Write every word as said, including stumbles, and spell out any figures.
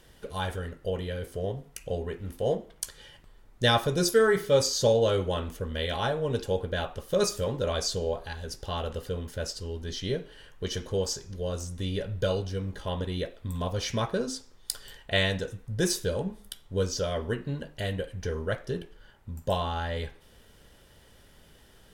either in audio form or written form. Now, for this very first solo one from me, I want to talk about the first film that I saw as part of the film festival this year, which of course was the Belgium comedy Mother Schmuckers. And this film was uh, written and directed by